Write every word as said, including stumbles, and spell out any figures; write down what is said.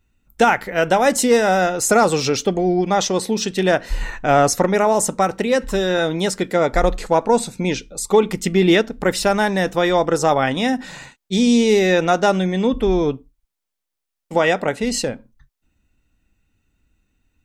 Так, давайте сразу же, чтобы у нашего слушателя сформировался портрет, несколько коротких вопросов. Миш, сколько тебе лет, профессиональное твое образование и на данную минуту твоя профессия?